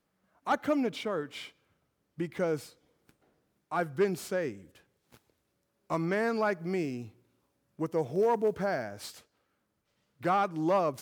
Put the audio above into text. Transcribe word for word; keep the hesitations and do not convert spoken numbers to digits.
I come to church because I've been saved. A man like me with a horrible past, God loved